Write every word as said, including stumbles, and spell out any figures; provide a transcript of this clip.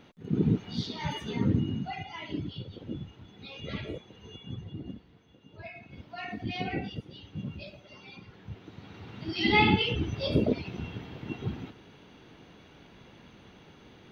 Shazia, what are you eating? An ice cream. What, what flavor is it? It's banana. Do you like it? Yes, I do.